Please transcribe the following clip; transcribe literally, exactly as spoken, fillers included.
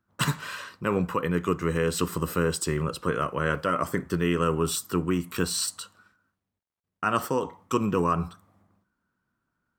no one put in a good rehearsal for the first team, let's put it that way. I don't. I think Danilo was the weakest. And I thought Gundogan